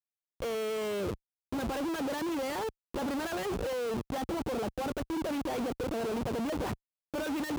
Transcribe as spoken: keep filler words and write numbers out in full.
Eh, me parece una gran idea. La primera vez, eh, ya como por la cuarta, quinta, dije, ay, ya quiero saber la lista completa. Pero al final